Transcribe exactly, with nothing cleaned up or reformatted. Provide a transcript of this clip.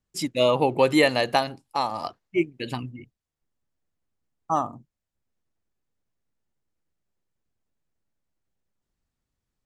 自己的火锅店来当啊、电影的场景。嗯